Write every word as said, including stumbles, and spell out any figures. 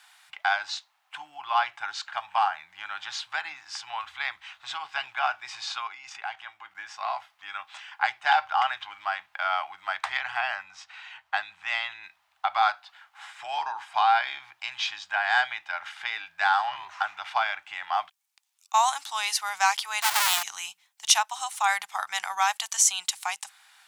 as two lighters combined, you know, just very small flame. So thank God this is so easy. I can put this off, you know. I tapped on it with my uh, with my bare hands, and then about four or five inches diameter fell down, Oof. and the fire came up. All employees were evacuated immediately. The Chapel Hill Fire Department arrived at the scene to fight the